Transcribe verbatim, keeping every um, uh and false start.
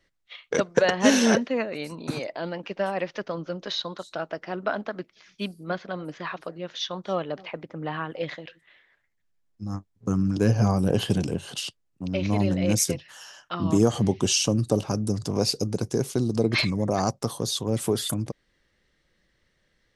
طب هل بقى انت يعني انا كده عرفت تنظيمة الشنطة بتاعتك، هل بقى انت بتسيب مثلا مساحة فاضية في الشنطة ولا بتحب تملاها على الآخر؟ أنا بملاها على آخر الآخر. أنا من آخر نوع من الناس اللي الآخر. اه. بيحبك الشنطة لحد ما تبقاش قادرة تقفل، لدرجة إن مرة قعدت أخويا الصغير فوق الشنطة